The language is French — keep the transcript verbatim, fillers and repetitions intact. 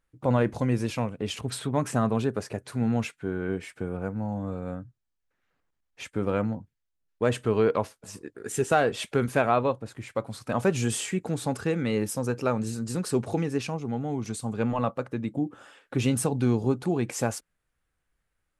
Pendant les premiers échanges. Et je trouve souvent que c'est un danger parce qu'à tout moment, je peux, je peux vraiment, euh, je peux vraiment, ouais, je peux, re- enf- c'est c'est ça, je peux me faire avoir parce que je suis pas concentré. En fait, je suis concentré, mais sans être là. En dis- disons que c'est aux premiers échanges, au moment où je sens vraiment l'impact des coups, que j'ai une sorte de retour et que c'est à ce